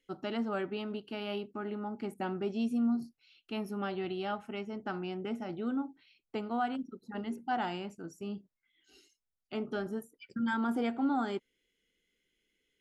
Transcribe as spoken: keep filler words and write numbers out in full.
hoteles o Airbnb que hay ahí por Limón que están bellísimos, que en su mayoría ofrecen también desayuno. Tengo varias opciones para eso, sí. Entonces, eso nada más sería como de